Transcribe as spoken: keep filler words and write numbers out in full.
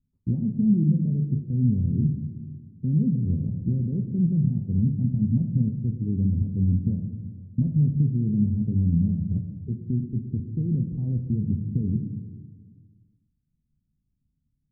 Why can't we look at it the same way in Israel, where those things are happening, sometimes much more swiftly than they're happening in what? Much more swiftly than they're happening in America. It's the, it's the stated policy of the state